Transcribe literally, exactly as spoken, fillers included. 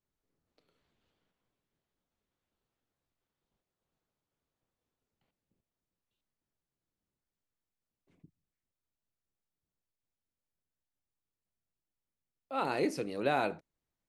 Ah, eso ni hablar.